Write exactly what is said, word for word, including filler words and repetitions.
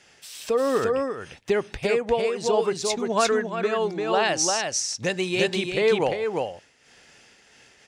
Third, Third their payroll, their payroll is over two hundred mil less, less than the Yankee, than the Yankee payroll. payroll.